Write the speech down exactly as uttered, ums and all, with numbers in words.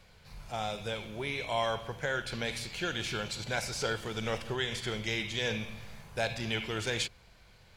uh, that we are prepared to make security assurances necessary for the North Koreans to engage in that denuclearization.